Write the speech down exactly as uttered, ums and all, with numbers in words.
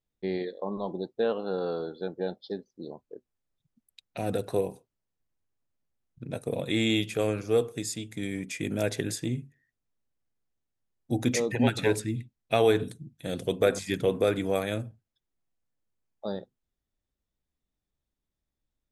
Et en Angleterre, euh, j'aime bien Chelsea, en fait. Ah, d'accord. D'accord. Et tu as un joueur précis que tu aimais à Chelsea ou que tu Euh, aimes à Drogba, Chelsea? Ah ouais, euh, Drogba, ouais, Didier Drogba, l'Ivoirien. ouais.